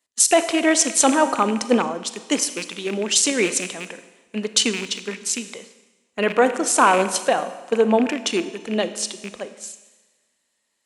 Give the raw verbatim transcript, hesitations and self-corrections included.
The spectators had somehow come to the knowledge that this was to be a more serious encounter than the two which had preceded it, and a breathless silence fell for the moment or two that the notes stood in place.